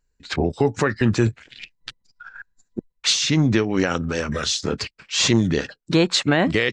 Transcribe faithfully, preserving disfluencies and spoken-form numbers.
Hukuk fakültesi. Şimdi uyanmaya başladık. Şimdi. Geç mi? Geç.